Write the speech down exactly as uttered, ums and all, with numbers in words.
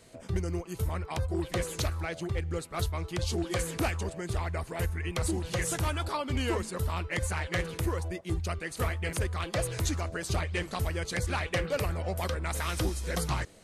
Me no know if man have cold face. Chat fly through head, blood splash, pan kill shoeless. Like judgment yard of rifle in a suitcase. Second you call me name, first you call excitement. First the intra text right them. Second yes, she got press strike them. Cover your chest like them. The land of a renaissance footsteps high.